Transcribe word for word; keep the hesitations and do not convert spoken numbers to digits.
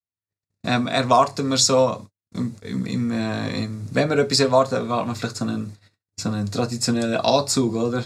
ähm, erwarten wir so, im, im, im, äh, im, wenn wir etwas erwarten, erwarten wir vielleicht so einen, so einen traditionellen Anzug, oder?